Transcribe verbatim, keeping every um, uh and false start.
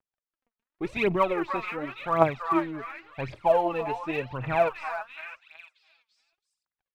We see a brother or sister in Christ who has fallen into sin, perhaps